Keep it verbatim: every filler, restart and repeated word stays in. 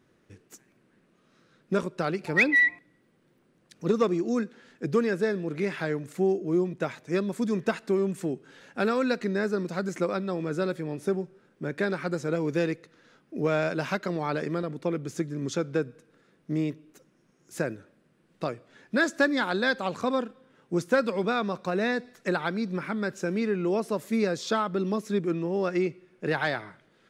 ناخد تعليق كمان. رضا بيقول الدنيا زي المرجيحه، يوم فوق ويوم تحت. هي المفروض يوم تحت ويوم فوق. انا اقول لك ان هذا المتحدث لو انه ما زال في منصبه ما كان حدث له ذلك، ولحكموا على ايمان ابو طالب بالسجن المشدد مئة سنه. طيب ناس تانية علقت على الخبر واستدعوا بقى مقالات العميد محمد سمير اللي وصف فيها الشعب المصري بانه هو ايه؟ رعاع.